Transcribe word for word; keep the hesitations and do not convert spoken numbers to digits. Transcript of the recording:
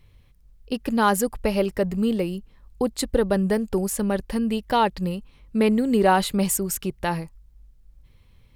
ਇੱਕ ਨਾਜ਼ੁਕ ਪਹਿਲਕਦਮੀ ਲਈ ਉੱਚ ਪ੍ਰਬੰਧਨ ਤੋਂ ਸਮਰਥਨ ਦੀ ਘਾਟ ਨੇ ਮੈਨੂੰ ਨਿਰਾਸ਼ ਮਹਿਸੂਸ ਕੀਤਾ ਹੈ।